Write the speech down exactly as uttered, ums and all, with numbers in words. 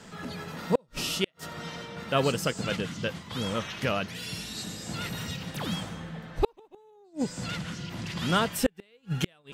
Oh, shit. That would have sucked if I did that. Oh, God. Not today, Gally.